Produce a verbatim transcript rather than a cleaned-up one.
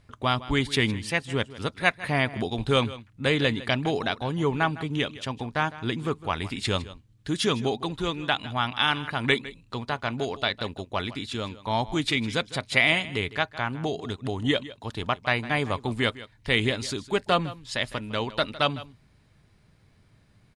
qua quy trình xét duyệt rất khắt khe của Bộ Công Thương. Đây là những cán bộ đã có nhiều năm kinh nghiệm trong công tác lĩnh vực quản lý thị trường. Thứ trưởng Bộ Công Thương Đặng Hoàng An khẳng định công tác cán bộ tại Tổng cục Quản lý Thị trường có quy trình rất chặt chẽ để các cán bộ được bổ nhiệm có thể bắt tay ngay vào công việc, thể hiện sự quyết tâm sẽ phấn đấu tận tâm